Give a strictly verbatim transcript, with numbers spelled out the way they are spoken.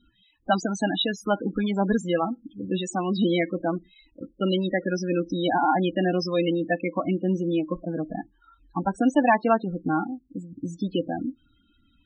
Tam jsem se na šest let úplně zabrzdila, protože samozřejmě jako tam to není tak rozvinutý a ani ten rozvoj není tak jako intenzivní jako v Evropě. A pak jsem se vrátila těhotná s, s dítětem